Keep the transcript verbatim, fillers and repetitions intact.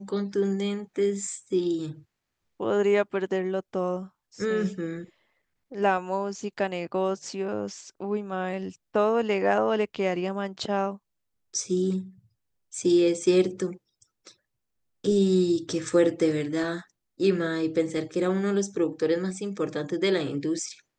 contundentes, sí. Podría perderlo todo, sí. Ujú. La música, negocios, uy, ma, el todo el legado le quedaría manchado. Sí, sí, es cierto. Y qué fuerte, ¿verdad? Y, ma, y pensar que era uno de los productores más importantes de la industria.